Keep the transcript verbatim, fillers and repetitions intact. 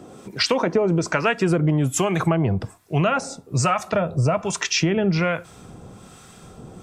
Что хотелось бы сказать из организационных моментов. У нас завтра запуск челленджа